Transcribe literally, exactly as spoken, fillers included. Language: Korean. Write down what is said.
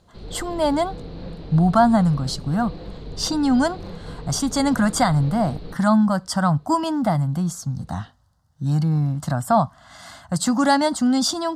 흉내는 모방하는 것이고요. 신용은 실제는 그렇지 않은데 그런 것처럼 꾸민다는 데 있습니다. 예를 들어서 죽으라면 죽는 신용